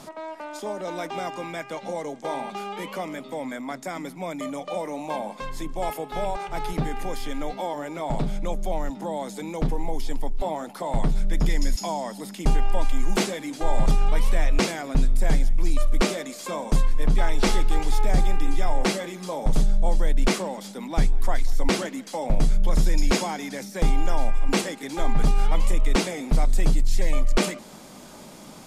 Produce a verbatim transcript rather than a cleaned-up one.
Sorta like Malcolm at the Autobahn. They coming for me, my time is money, no auto mall. See, bar for bar, I keep it pushing, no R and R. No foreign bras and no promotion for foreign cars. The game is ours, let's keep it funky, who said he was? Like Staten Island, Italians bleed spaghetti sauce. If y'all ain't shaking with Staggin', then y'all already lost. Already crossed them like Christ, I'm ready for them. Plus anybody that say no, I'm taking numbers. I'm taking names, I'll take your chain to take